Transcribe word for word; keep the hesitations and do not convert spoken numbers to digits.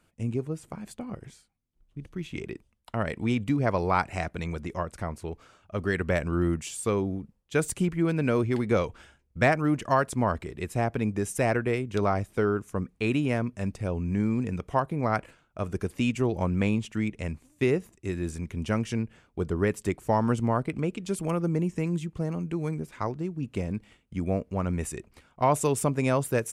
and give us five stars. We'd appreciate it. All right. We do have a lot happening with the Arts Council of Greater Baton Rouge. So just to keep you in the know, here we go. Baton Rouge Arts Market. It's happening this Saturday, July third from eight a.m. until noon in the parking lot of the Cathedral on Main Street and fifth. It is in conjunction with the Red Stick Farmers Market. Make it just one of the many things you plan on doing this holiday weekend. You won't want to miss it. Also, something else that's